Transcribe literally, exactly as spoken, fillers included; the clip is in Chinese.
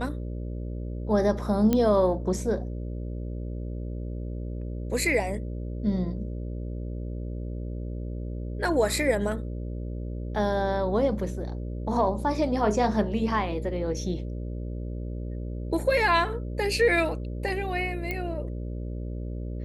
吗？我的朋友不是。不是人。嗯。那我是人吗？呃，我也不是。哇，我发现你好像很厉害诶，这个游戏。不会啊，但是但是我也没有